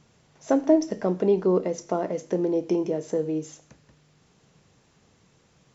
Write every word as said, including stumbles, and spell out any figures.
Sometimes the company go as far as terminating their service.